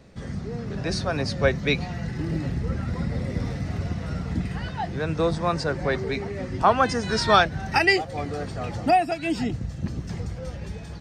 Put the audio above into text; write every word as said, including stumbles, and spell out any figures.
But this one is quite big. Even those ones are quite big. How much is this one? Ali? No, it's against you.